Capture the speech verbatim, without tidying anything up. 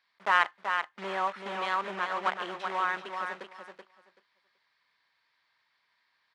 that that male, female, no matter what age you are, and because of the because of the